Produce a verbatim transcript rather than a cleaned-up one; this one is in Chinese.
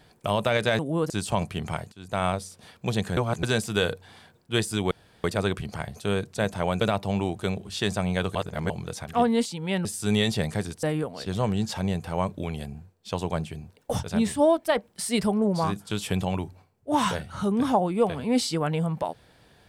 然后大概在自创品牌，就是大家目前可能还认识的瑞士维维家这个品牌，就是在台湾各大通路跟线上应该都可以买到我们的产品。哦，你的洗面十年前开始在用，哎，说我们已经蝉联台湾五年销售冠军。哇，你说在实体通路吗？就是全通路。哇，很好用，因为洗完脸很薄。